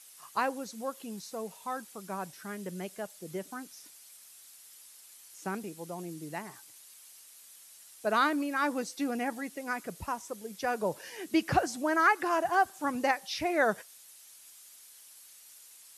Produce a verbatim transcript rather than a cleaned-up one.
I was working so hard for God trying to make up the difference. Some people don't even do that. But I mean, I was doing everything I could possibly juggle. Because when I got up from that chair,